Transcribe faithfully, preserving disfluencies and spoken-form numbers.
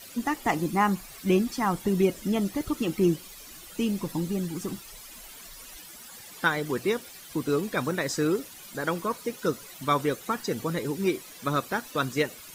công tác tại Việt Nam đến chào từ biệt nhân kết thúc nhiệm kỳ. Tin của phóng viên Vũ Dũng. Tại buổi tiếp, Thủ tướng cảm ơn đại sứ đã đóng góp tích cực vào việc phát triển quan hệ hữu nghị và hợp tác toàn diện